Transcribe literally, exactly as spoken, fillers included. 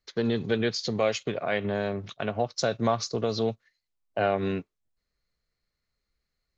wenn du, wenn du jetzt zum Beispiel eine, eine Hochzeit machst oder so, ähm,